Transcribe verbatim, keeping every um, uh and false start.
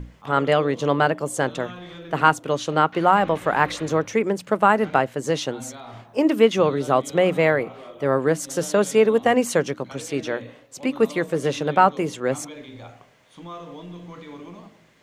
Palmdale Regional Medical Center. The hospital shall not be liable for actions or treatments provided by physicians. Individual results may vary. There are risks associated with any surgical procedure. Speak with your physician about these risks.